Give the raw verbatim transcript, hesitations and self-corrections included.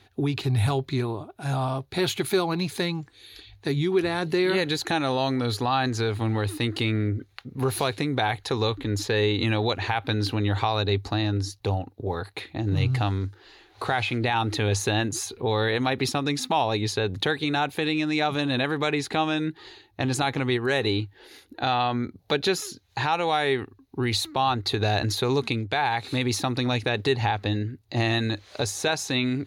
we can help you. Uh, Pastor Phil, anything that you would add there? Yeah, just kind of along those lines of when we're thinking, reflecting back to look and say, you know, what happens when your holiday plans don't work and they mm-hmm. come crashing down to a sense, or it might be something small, like you said, the turkey not fitting in the oven and everybody's coming and it's not going to be ready. Um, but just how do I respond to that? And so looking back, maybe something like that did happen and assessing